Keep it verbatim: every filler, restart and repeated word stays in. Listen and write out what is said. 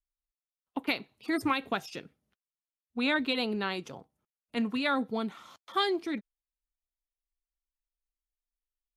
Okay, here's my question. We are getting Nigel, and we are one hundred